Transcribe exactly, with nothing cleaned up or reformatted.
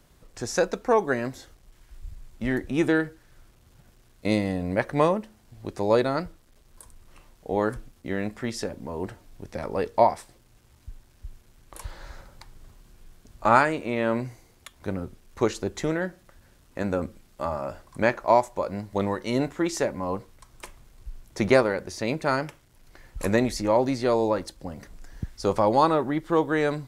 To set the programs, you're either in mech mode with the light on, or you're in preset mode with that light off. I am going to push the tuner and the uh, mech off button when we're in preset mode together at the same time, and then you see all these yellow lights blink. So if I want to reprogram